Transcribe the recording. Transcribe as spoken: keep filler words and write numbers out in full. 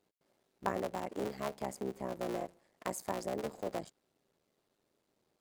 بنابراین هر کس میتواند از فرزند خودش